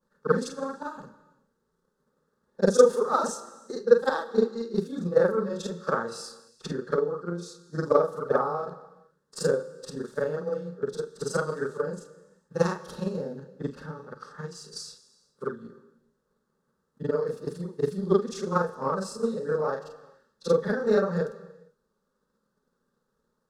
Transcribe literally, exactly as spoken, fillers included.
permission on God. And so for us, it, the fact, if you've never mentioned Christ to your coworkers, your love for God, to, to your family, or to, to some of your friends, that can become a crisis for you. You know, if, if you if you look at your life honestly and you're like, so apparently I don't have